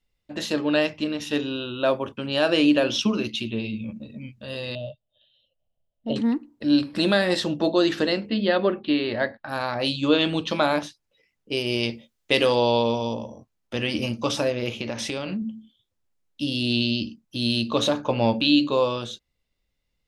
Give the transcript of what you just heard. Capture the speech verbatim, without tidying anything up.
Si alguna vez tienes el- la oportunidad de ir al sur de Chile. Eh, el, Ujú. el clima es un poco diferente ya porque a- ahí llueve mucho más, eh, pero, pero en cosa de vegetación y, y cosas como picos.